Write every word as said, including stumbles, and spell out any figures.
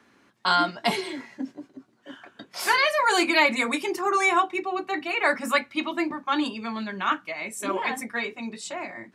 Um, that is a really good idea. We can totally help people with their gaydar, because, like, people think we're funny even when they're not gay, so yeah. It's a great thing to share.